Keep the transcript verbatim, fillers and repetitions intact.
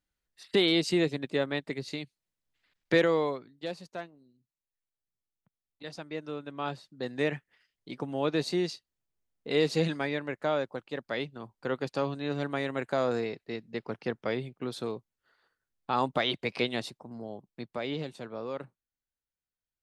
Sí, sí, definitivamente que sí. Pero ya se están, ya están viendo dónde más vender. Y como vos decís, ese es el mayor mercado de cualquier país, ¿no? Creo que Estados Unidos es el mayor mercado de, de, de cualquier país, incluso a un país pequeño, así como mi país, El Salvador.